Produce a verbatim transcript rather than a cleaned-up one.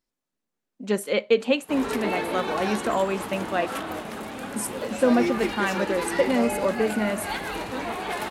Just it it takes things to the next level. I used to always think, like, s so much of the time, whether it's fitness or business